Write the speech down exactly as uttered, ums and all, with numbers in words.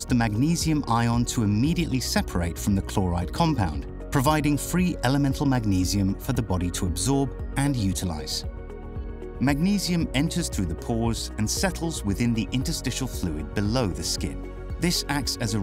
the magnesium ion to immediately separate from the chloride compound, providing free elemental magnesium for the body to absorb and utilize. Magnesium enters through the pores and settles within the interstitial fluid below the skin. This acts as a